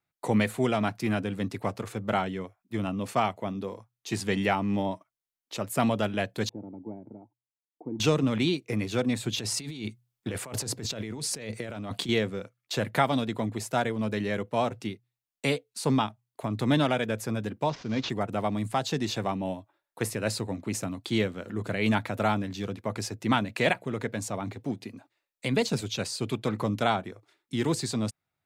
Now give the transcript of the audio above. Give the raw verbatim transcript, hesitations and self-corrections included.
come fu la mattina del ventiquattro febbraio di un anno fa, quando ci svegliammo, ci alzammo dal letto e c'era la guerra. Quel giorno lì e nei giorni successivi le forze speciali russe erano a Kiev, cercavano di conquistare uno degli aeroporti e, insomma, quantomeno alla redazione del Post noi ci guardavamo in faccia e dicevamo: questi adesso conquistano Kiev, l'Ucraina cadrà nel giro di poche settimane, che era quello che pensava anche Putin. E invece è successo tutto il contrario. I russi sono